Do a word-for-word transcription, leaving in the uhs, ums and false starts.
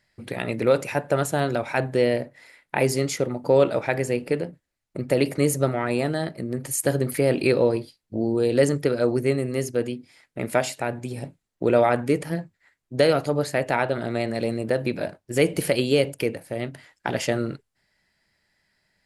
يعني دلوقتي حتى مثلا لو حد عايز ينشر مقال او حاجة زي كده، انت ليك نسبة معينة ان انت تستخدم فيها الاي اي، ولازم تبقى within النسبة دي، ما ينفعش تعديها. ولو عديتها ده يعتبر ساعتها عدم امانة، لان ده بيبقى زي اتفاقيات كده، فاهم؟ علشان